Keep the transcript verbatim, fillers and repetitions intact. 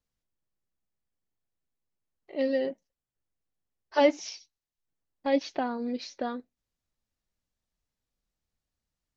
Evet. Taş, taş da almıştım.